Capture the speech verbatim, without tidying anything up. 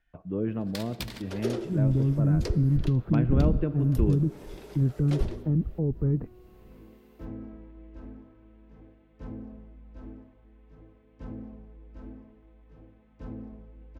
Dois na moto, de gente, leva essas paradas. Mas não é o tempo todo.